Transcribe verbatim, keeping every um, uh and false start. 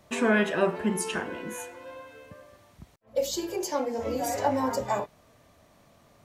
shortage of Prince Charmings. If she can tell me the least amount of hours